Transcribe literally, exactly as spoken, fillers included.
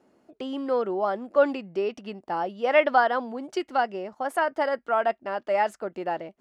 ಟೀಮ್ನೋರು ಅನ್ಕೊಂಡಿದ್ ಡೇಟ್‌ಗಿಂತ ಎರಡ್ ವಾರ ಮುಂಚಿತ್ವಾಗೇ ಹೊಸಾ ಥರದ್ ಪ್ರಾಡಕ್ಟ್‌ನ ತಯಾರ್ಸ್‌ಕೊಟ್ಟಿದಾರೆ.